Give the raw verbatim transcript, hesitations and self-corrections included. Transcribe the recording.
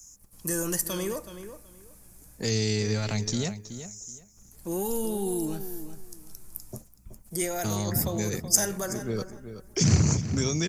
¿De dónde es tu amigo? Eh, de Barranquilla. Uh. Llévalo, no, por favor. De, Sálvalo. De, de, ¿De dónde?